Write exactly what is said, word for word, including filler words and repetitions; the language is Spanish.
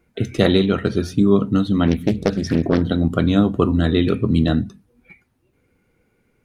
Este alelo recesivo no se manifiesta si se encuentra acompañado por un alelo dominante.